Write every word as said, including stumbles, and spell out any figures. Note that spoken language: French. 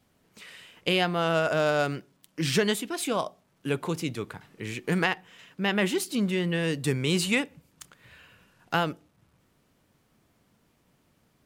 Et euh, euh, je ne suis pas sur le côté d'aucun. Je, mais, mais, mais juste d'une, d'une, de mes yeux, euh,